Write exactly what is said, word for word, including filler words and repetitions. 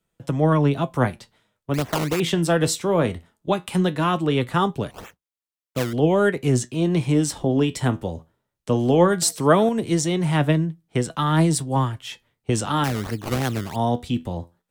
the morally upright. When the foundations are destroyed, what can the godly accomplish? The Lord is in his holy temple. The Lord's throne is in heaven. His eyes watch. His eyes examine all people.